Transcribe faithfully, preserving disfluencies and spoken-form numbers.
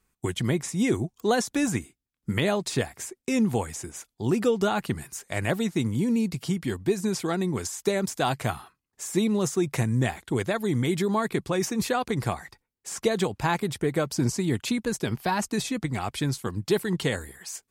which makes you less busy. Mail checks, invoices, legal documents, and everything you need to keep your business running with Stamps dot com. Seamlessly connect with every major marketplace and shopping cart. Schedule package pickups and see your cheapest and fastest shipping options from different carriers.